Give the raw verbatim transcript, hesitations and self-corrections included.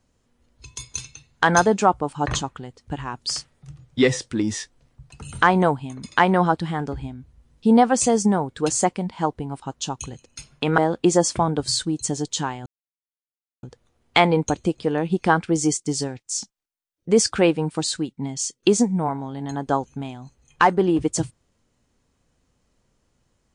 Another drop of hot chocolate, perhaps. Yes, please. I know him. I know how to handle him. He never says no to a second helping of hot chocolate. Emmanuel is as fond of sweets as a child. And in particular, he can't resist desserts. This craving for sweetness isn't normal in an adult male. I believe it's a